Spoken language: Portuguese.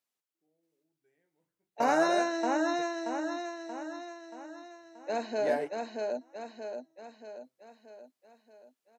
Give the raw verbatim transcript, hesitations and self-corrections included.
Ah, ah, ah, aham, aham, aham, aham, aham, aham.